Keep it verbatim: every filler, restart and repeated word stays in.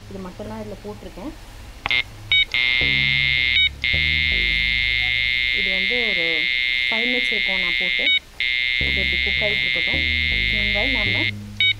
இது மட்டும்தான் இதில் போட்டிருக்கேன். இது வந்து ஒரு ஃபைவ் மினிட்ஸ் இருக்கும் நான் போட்டு. இது இப்படி குக் ஆகிட்டு இருக்கட்டும். மீன்வைல் நம்ம